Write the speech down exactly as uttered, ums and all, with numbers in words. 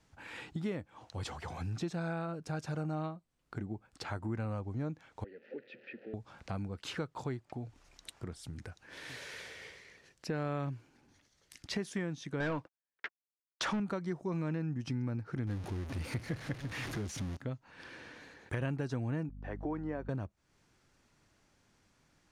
이게 어, 저게 언제 자, 자, 자라나 그리고 자고 일어나 보면 거기에 꽃이 피고 나무가 키가 커 있고 그렇습니다. 자, 최수연 씨가요. 청각이 호강하는 뮤직만 흐르는 골디. 그렇습니까? 베란다 정원엔 베고니아가 나